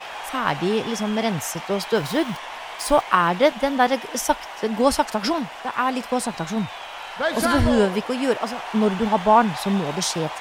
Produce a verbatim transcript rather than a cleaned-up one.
ferdig liksom renset og støvsugd, så er det den der sakte, gå sakte-aksjon. Det er litt gå sakte-aksjon. Og så behøver vi ikke å gjøre, altså når du har barn, så må det skje